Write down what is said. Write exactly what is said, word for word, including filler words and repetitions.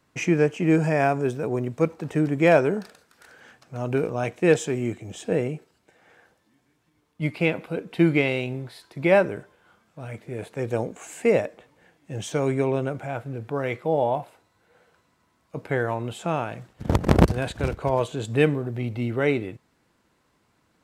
issue that you do have is that when you put the two together, and I'll do it like this so you can see, you can't put two gangs together like this. They don't fit. And so you'll end up having to break off a pair on the side. And that's going to cause this dimmer to be derated.